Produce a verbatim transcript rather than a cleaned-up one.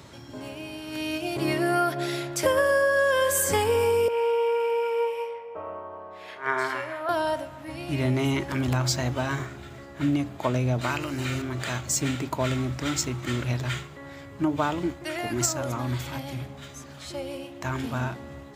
Irene amilau saya ba, amne kolega balon ni maka senti calling itu saya pure hela, no balon komisa lau na fati, tambah